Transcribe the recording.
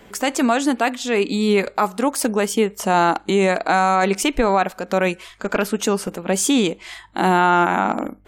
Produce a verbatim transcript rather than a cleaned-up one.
Кстати, можно также и «а вдруг» согласиться. И Алексей Пивоваров, который как раз учился-то в России,